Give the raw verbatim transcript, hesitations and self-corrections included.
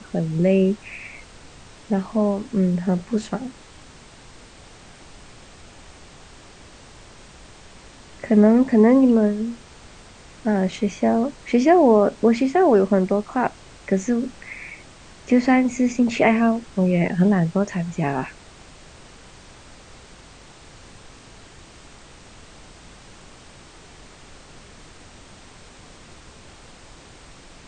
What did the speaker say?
很累，然后嗯很不爽。可能可能你们啊学校学校我我学校我有很多 club，可是就算是兴趣爱好，我也很懒惰参加啦。